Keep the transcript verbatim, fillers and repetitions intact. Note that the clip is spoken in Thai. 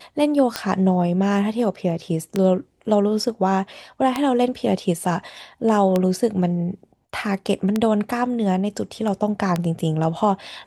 เล่นโยคะน้อยมากถ้าเทียบกับพิลาทิสเราเรารู้สึกว่าเวลาที่เราเล่นพิลาทิสอะเรารู้สึกมันทาร์เก็ตมันโดนกล้ามเนื้อในจุดที่เราต้องการจริงๆแล้วพอ